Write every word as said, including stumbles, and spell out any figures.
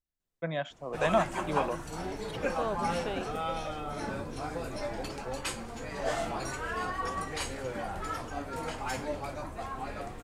নিয়ে আসতে হবে, তাই না? কি বলো? তো অবশ্যই